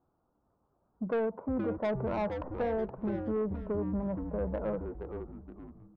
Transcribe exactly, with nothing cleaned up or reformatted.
The two decide to ask Sarah to use to administer the oath.